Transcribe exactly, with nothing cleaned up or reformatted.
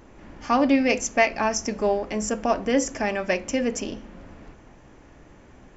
How do you expect us to go and support this kind of activity